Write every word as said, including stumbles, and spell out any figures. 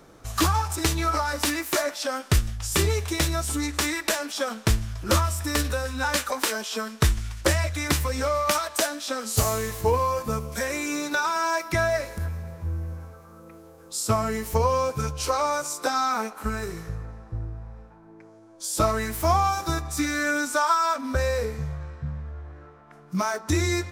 Caught in your eyes reflection, seeking your sweet redemption, lost in the night confession, begging for your attention. Sorry for the pain I gave, sorry for the trust I crave, sorry for the tears I made, my deep